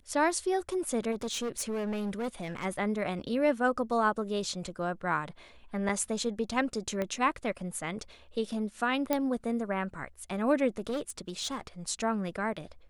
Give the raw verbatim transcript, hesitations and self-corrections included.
Sarsfield considered the troops who remained with him as under an irrevocable obligation to go abroad. Unless they should be tempted to retract their consent, he confined them within the ramparts, and ordered the gates to be shut and strongly guarded.